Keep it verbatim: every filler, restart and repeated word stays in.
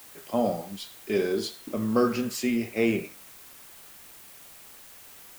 the poems is emergency haying.